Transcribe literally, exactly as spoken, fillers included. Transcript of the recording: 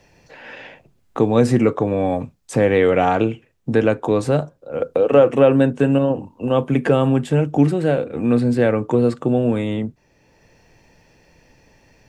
¿cómo decirlo? Como cerebral de la cosa. eh, re- realmente no, no aplicaba mucho en el curso, o sea, nos enseñaron cosas como muy